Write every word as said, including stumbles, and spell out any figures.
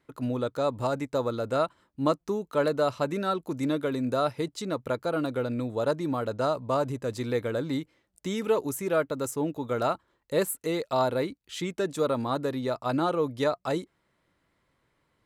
ಮೂಲಕ ಬಾಧಿತವಲ್ಲದ ಮತ್ತು ಕಳೆದ ಹದಿನಾಲ್ಕು ದಿನಗಳಿಂದ ಹೆಚ್ಚಿನ ಪ್ರಕರಣಗಳನ್ನು ವರದಿ ಮಾಡದ ಬಾಧಿತ ಜಿಲ್ಲೆಗಳಲ್ಲಿ ತೀವ್ರ ಉಸಿರಾಟದ ಸೋಂಕುಗಳ ಎಸ್ಎಆರ್ಐ ಶೀತಜ್ವರ ಮಾದರಿಯ ಅನಾರೋಗ್ಯ ಐ